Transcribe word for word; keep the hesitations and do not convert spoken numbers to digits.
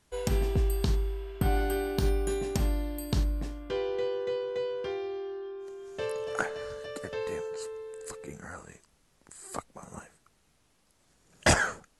God damn, it's fucking early. Fuck my life.